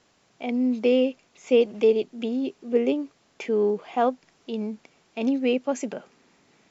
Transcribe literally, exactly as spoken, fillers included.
and they said they'd be willing to help in any way possible